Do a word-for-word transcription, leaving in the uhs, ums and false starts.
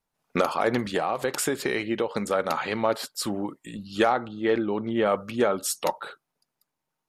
Nach einem Jahr wechselte er jedoch in seine Heimat zu Jagiellonia Białystok.